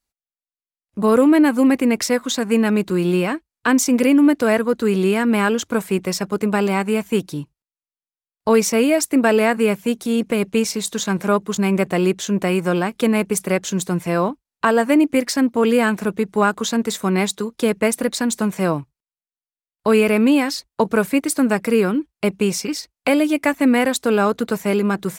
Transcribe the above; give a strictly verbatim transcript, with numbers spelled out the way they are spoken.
Μπορούμε να δούμε την εξέχουσα δύναμη του Ηλία, αν συγκρίνουμε το έργο του Ηλία με άλλους προφήτες από την Παλαιά Διαθήκη. Ο Ισαΐας στην Παλαιά Διαθήκη είπε επίσης στους ανθρώπους να εγκαταλείψουν τα είδωλα και να επιστρέψουν στον Θεό, αλλά δεν υπήρξαν πολλοί άνθρωποι που άκουσαν τις φωνές του και επέστρεψαν στον Θεό. Ο Ιερεμίας, ο προφήτης των δακρύων, επίσης, έλεγε κάθε μέρα στο λαό του το θέλημα του